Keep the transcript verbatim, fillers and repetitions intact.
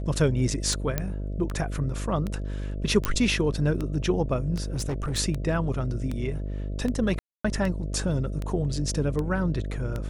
Not only is it square, looked at from the front, but you're pretty sure to note that the jawbones, as they proceed downward under the ear, tend to make a right-angled turn at the corners instead of a rounded curve.